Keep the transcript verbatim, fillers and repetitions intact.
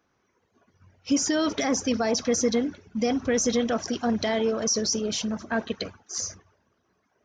He served as the Vice President, then President of the Ontario Association of Architects.